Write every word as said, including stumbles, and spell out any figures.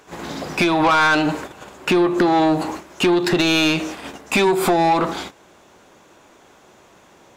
Q one, Q two, Q three, Q four,